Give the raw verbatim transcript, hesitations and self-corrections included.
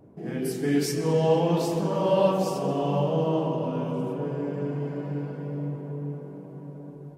Jetzt bist du auf